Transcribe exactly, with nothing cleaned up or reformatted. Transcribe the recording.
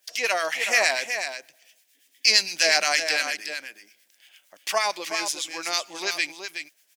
get our head in that identity. Our problem is, is we're not living